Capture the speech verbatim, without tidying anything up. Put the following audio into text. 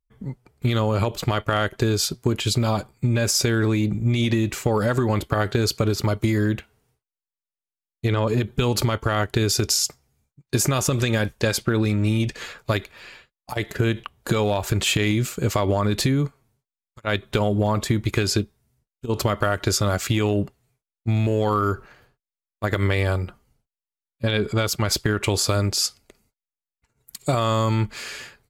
you know, it helps my practice, which is not necessarily needed for everyone's practice, but it's my beard. You know, it builds my practice. It's it's not something I desperately need. Like, I could go off and shave if I wanted to, but I don't want to because it builds my practice and I feel more like a man. And it, that's my spiritual sense. Um,